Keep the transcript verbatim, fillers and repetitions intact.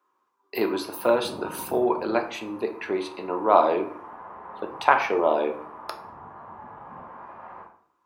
It was the first of the four election victories in a row for Taschereau.